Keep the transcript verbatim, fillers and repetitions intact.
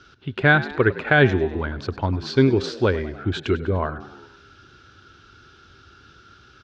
He cast but a casual glance upon the single slave who stood guard.